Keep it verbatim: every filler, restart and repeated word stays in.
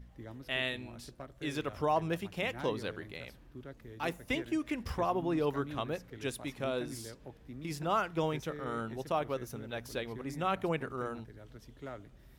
And is it a problem if he can't close every game? I think you can probably overcome it just because he's not going to earn, we'll talk about this in the next segment, but he's not going to earn